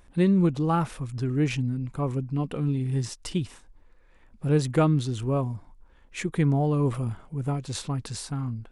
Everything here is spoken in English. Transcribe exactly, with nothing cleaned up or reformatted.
An inward laugh of derision uncovered not only his teeth, but his gums as well, shook him all over without the slightest sound.